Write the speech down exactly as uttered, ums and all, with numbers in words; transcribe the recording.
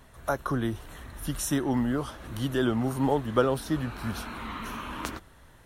accolés, fixés au mur, guidaient le mouvement du balancier du puits.